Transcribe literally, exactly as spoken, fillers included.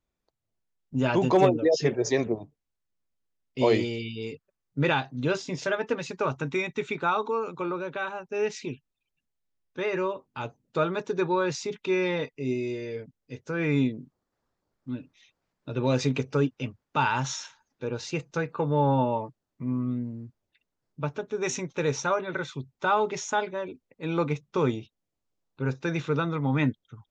Ya, te ¿Tú cómo entiendo, dirías que sí. te sientes hoy? Eh, Mira, yo sinceramente me siento bastante identificado con, con lo que acabas de decir, pero actualmente te puedo decir que eh, estoy, no te puedo decir que estoy en paz, pero sí estoy como mm, bastante desinteresado en el resultado que salga en, en lo que estoy, pero estoy disfrutando el momento.